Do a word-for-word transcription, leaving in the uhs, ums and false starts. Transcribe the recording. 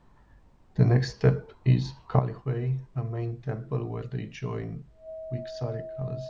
The next step is Kali Hui, a main temple where they join Viksarikalas.